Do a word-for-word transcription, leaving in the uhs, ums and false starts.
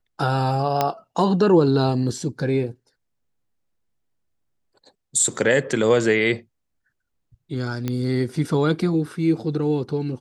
آه اخضر ولا من السكريات؟ السكريات اللي هو زي ايه؟ يعني في فواكه وفي خضروات، هو من